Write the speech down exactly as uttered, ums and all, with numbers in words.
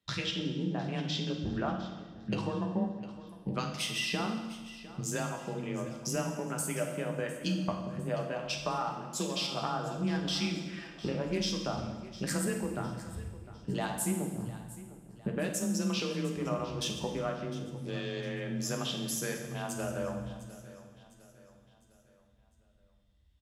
אך יש לי מילים להניע אנשים לפעולה, לכל מקום, הבנתי ששם זה המקום להיות. זה המקום להשיג הכי הרבה אימפקט, הכי הרבה השפעה, ליצור השראה, להניע אנשים, לרגש אותם, לחזק אותם, להעצים אותם. ובעצם זה מה שהוביל אותי לעולם של קופירייטינג, וזה מה שאני עושה מאז ועד היום.